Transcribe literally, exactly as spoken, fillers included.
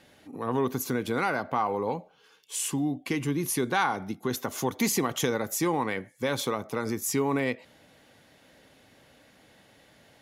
una valutazione generale a Paolo su che giudizio dà di questa fortissima accelerazione verso la transizione